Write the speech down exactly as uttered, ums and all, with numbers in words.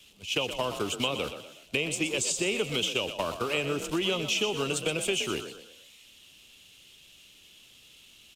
Michelle Parker's mother names the estate of Michelle Parker and her three young children as beneficiary.